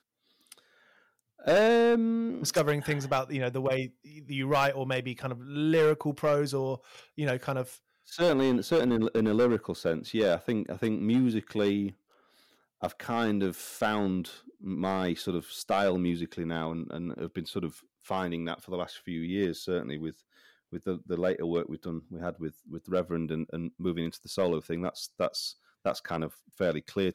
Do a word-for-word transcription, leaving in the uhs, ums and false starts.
Um, discovering things about, you know, the way you write, or maybe kind of lyrical prose, or, you know, kind of certainly in certainly in, in a lyrical sense. Yeah, I think I think musically, I've kind of found my sort of style musically now, and, and have been sort of finding that for the last few years. Certainly with with the, the later work we've done, we had with with Reverend, and, and moving into the solo thing. That's that's that's kind of fairly clear